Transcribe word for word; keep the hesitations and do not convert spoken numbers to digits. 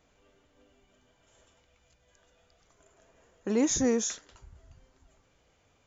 лишишь